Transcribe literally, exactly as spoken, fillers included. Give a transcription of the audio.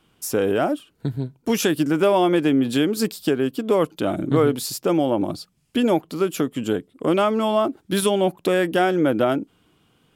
eğer bu şekilde devam edemeyeceğimiz iki kere iki dört yani. Böyle bir sistem olamaz. Bir noktada çökecek. Önemli olan biz o noktaya gelmeden